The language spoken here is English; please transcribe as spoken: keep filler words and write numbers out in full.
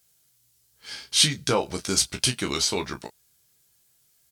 She dealt with this particular soldier